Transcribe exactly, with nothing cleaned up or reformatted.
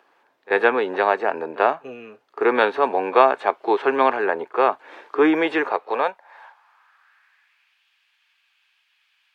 내 잘못 인정하지 않는다. 음. 그러면서 뭔가 자꾸 설명을 하려니까 그 이미지를 갖고는